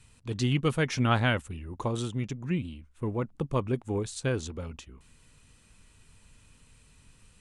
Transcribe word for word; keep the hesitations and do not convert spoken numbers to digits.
The deep affection I have for you causes me to grieve for what the public voice says about you.